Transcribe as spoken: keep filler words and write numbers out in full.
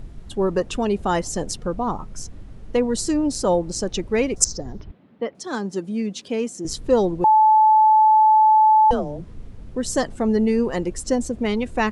were but twenty-five cents per box. They were soon sold to such a great extent that tons of huge cases filled with were sent from the new and extensive manufacturing